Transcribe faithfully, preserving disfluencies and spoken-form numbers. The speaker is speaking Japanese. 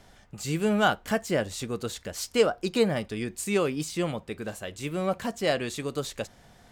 自分は価値ある仕事しかしてはいけないという強い意志を持ってください。自分は価値ある仕事しか